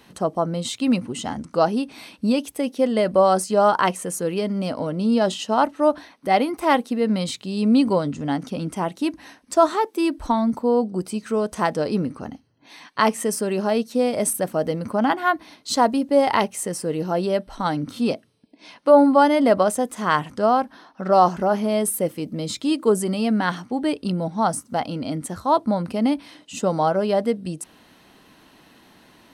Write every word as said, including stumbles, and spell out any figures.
توپا مشکی میپوشند. گاهی یک تکه لباس یا اکسسوری نئونی یا شارپ رو در این ترکیب مشکی میگنجونند که این ترکیب تا حدی پانک و گوتیک رو تداعی میکنه. اکسسوری هایی که استفاده میکنن هم شبیه به اکسسوری های پانکیه. به عنوان لباس طرحدار، راه راه سفید مشکی گزینه محبوب ایمو هاست و این انتخاب ممکنه شما رو یاد بیت